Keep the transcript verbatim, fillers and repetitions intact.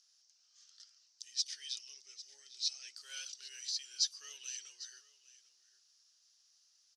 These trees a little bit more in this high grass. Maybe I can see this crow laying over here.